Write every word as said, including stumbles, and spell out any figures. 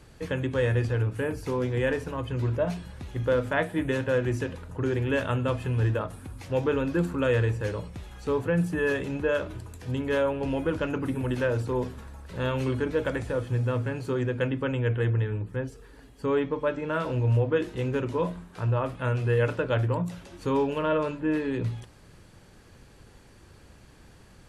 கண்டிப்பாக எரேஸ் ஆகிடும் friends. So இங்கே எரேஸ்னு ஆப்ஷன் கொடுத்தா இப்போ ஃபேக்ட்ரி டேட்டா ரிசெட் கொடுக்குறீங்களே அந்த ஆப்ஷன் மாதிரி தான், மொபைல் வந்து ஃபுல்லாக எரேஸ் ஆகிடும். ஸோ ஃப்ரெண்ட்ஸ் இந்த நீங்கள் உங்கள் மொபைல் கண்டுபிடிக்க முடியல, ஸோ உங்களுக்கு இருக்க கடைசி ஆப்ஷன் இதுதான் ஃப்ரெண்ட்ஸ். ஸோ இதை கண்டிப்பாக நீங்கள் ட்ரை பண்ணிடுங்க ஃப்ரெண்ட்ஸ். ஸோ இப்போ பார்த்தீங்கன்னா உங்கள் மொபைல் எங்கே இருக்கோ அந்த ஆப் அந்த இடத்த காட்டிடும். ஸோ உங்களால் வந்து